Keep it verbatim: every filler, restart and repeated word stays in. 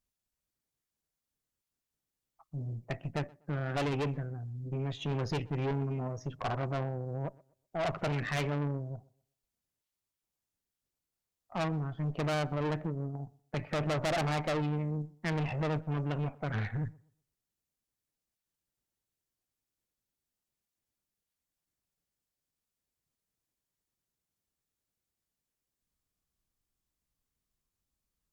التكييفات غالية جدا، بيمشي مواسير فريون ومواسير كهرباء وأكتر من حاجة و... اه عشان كده بقول لك التكييفات لو فارقة معاك أوي اعمل حسابك في مبلغ محترم.